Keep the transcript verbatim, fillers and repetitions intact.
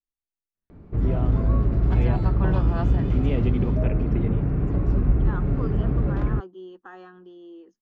Yang kayak aku oh, ini ya jadi dokter gitu jadi. Ya aku lihat tuh kayak lagi tayang di